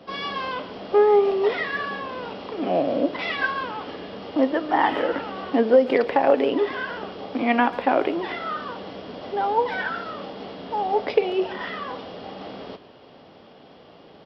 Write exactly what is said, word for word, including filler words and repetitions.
Oh. What's the matter? It's like you're pouting. You're not pouting. No? Okay.